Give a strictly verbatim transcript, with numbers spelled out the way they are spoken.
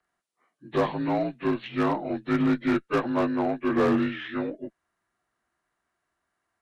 Darnan devient en délégué permanent de la Légion au